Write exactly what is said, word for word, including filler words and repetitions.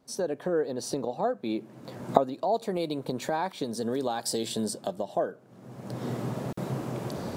that occur in a single heartbeat are the alternating contractions and relaxations of the heart.